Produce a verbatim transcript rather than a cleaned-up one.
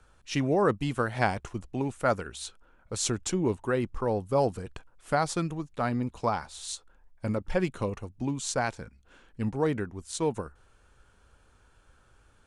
She wore a beaver hat with blue feathers, a surtout of gray pearl velvet fastened with diamond clasps, and a petticoat of blue satin embroidered with silver.